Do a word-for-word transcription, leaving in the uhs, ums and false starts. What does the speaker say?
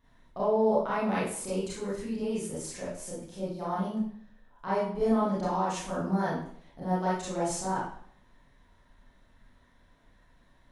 Oh, I might stay two or three days this trip, said the kid, yawning. I've been on the Dodge for a month, and I'd like to rest up.